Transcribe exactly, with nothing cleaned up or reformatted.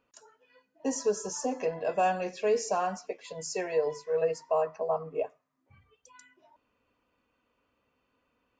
This was the second of only three science fiction serials released by Columbia.